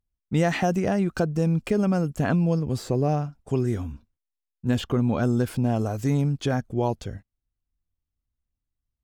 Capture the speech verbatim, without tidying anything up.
مياه حادئة يقدم كلمة للتأمل والصلاة كل يوم. نشكر مؤلفنا العظيم جاك والتر.